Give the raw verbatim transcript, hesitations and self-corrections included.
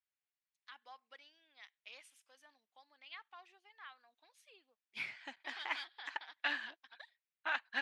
Abobrinha, essas coisas eu não como nem a pau Juvenal, não consigo.